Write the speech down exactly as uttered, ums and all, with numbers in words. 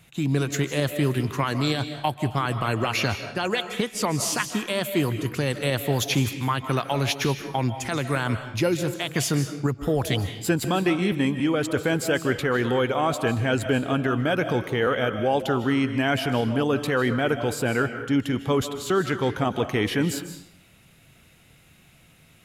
Key military airfield in Crimea, occupied by Russia. Direct hits on Saki airfield, declared Air Force Chief Mykola Oleszczuk on Telegram. Joseph Eckerson reporting. Since Monday evening, U S Defense Secretary Lloyd Austin has been under medical care at Walter Reed National Military Medical Center due to post-surgical complications.